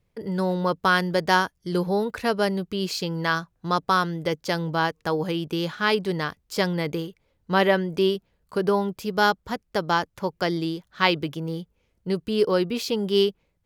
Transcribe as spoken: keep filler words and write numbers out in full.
ꯅꯣꯡꯃ ꯄꯥꯟꯕꯗ ꯂꯨꯍꯣꯡꯈ꯭ꯔꯕ ꯅꯨꯄꯤꯁꯤꯡꯅ ꯃꯄꯥꯝꯗ ꯆꯪꯕ ꯇꯧꯍꯩꯗꯦ ꯍꯥꯏꯗꯨꯅ ꯆꯪꯅꯗꯦ, ꯃꯔꯝꯗꯤ ꯈꯨꯗꯣꯡꯊꯤꯕ ꯐꯠꯇꯕ ꯊꯣꯛꯀꯜꯂꯤ ꯍꯥꯏꯕꯒꯤꯅꯤ꯫ ꯅꯨꯄꯤ ꯑꯣꯏꯕꯤꯁꯤꯡꯒꯤ